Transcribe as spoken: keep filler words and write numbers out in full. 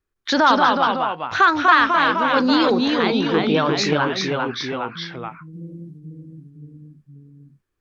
知道吧？知道吧？胖大海，如果你有痰，你就不要吃了，吃了，吃了，吃了。